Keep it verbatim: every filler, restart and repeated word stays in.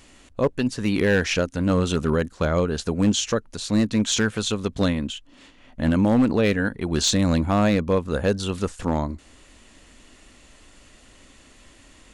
Up into the air shot the nose of the red cloud as the wind struck the slanting surface of the plains, and a moment later it was sailing high above the heads of the throng.